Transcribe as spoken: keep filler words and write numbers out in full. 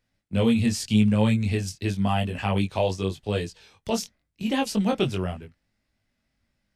knowing his scheme, knowing his his mind and how he calls those plays. Plus, he'd have some weapons around him.